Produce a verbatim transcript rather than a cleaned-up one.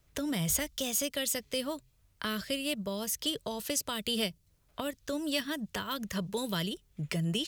तुम ऐसा कैसे कर सकते हो? आखिर ये बॉस की ऑफिस पार्टी है और तुम यहाँ दाग धब्बों वाली गंदी